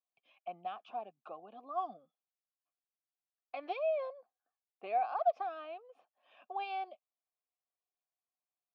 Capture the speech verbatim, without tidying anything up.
and not try to go it alone. And then there are other times when